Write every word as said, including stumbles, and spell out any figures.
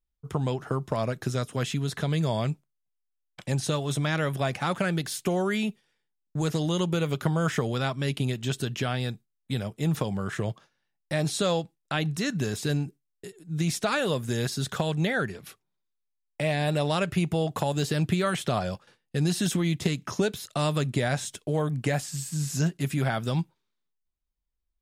promote her product because that's why she was coming on. And so it was a matter of like, how can I make story with a little bit of a commercial without making it just a giant, you know, infomercial? And so I did this, and the style of this is called narrative. And a lot of people call this N P R style. And this is where you take clips of a guest or guests, if you have them,